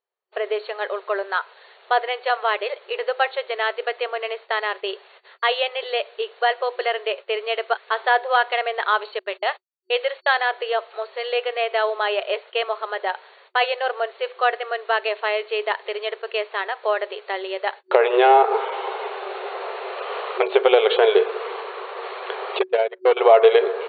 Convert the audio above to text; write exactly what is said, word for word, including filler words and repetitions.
പ്രദേശങ്ങൾ ഉൾക്കൊള്ളുന്ന പതിനഞ്ചാം വാർഡിൽ ഇടതുപക്ഷ ജനാധിപത്യ മുന്നണി സ്ഥാനാർത്ഥി ഐ എന്നിലെ ഇക്ബാൽ പോപ്പുലറിന്റെ തിരഞ്ഞെടുപ്പ് അസാധുവാക്കണമെന്ന് ആവശ്യപ്പെട്ട് എതിർ സ്ഥാനാർത്ഥിയും മുസ്ലിം ലീഗ് നേതാവുമായ എസ് കെ മുഹമ്മദ് പയ്യന്നൂർ മുൻസിഫ് കോടതി മുൻപാകെ ഫയൽ ചെയ്ത തിരഞ്ഞെടുപ്പ് കേസാണ് കോടതി തള്ളിയത്. കഴിഞ്ഞ മുനിസിപ്പൽ ഇലക്ഷനിൽ ചിറ്റാരിക്കോൽ വാർഡിൽ